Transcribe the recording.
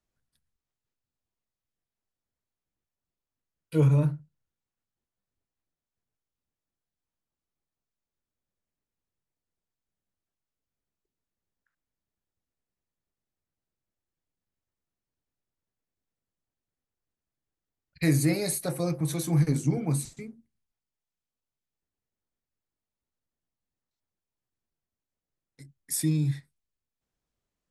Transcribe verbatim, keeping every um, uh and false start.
Aham. Resenha, você está falando como se fosse um resumo, assim? Sim.